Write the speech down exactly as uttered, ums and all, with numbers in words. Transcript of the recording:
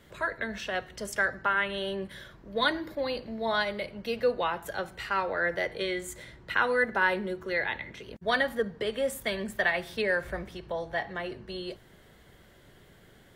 partnership to start buying one point one gigawatts of power that is powered by nuclear energy. One of the biggest things that I hear from people that might be